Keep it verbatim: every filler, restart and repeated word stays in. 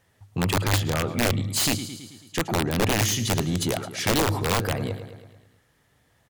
我们就开始聊乐理器。这古人对世界的理解啊，是六合的概念。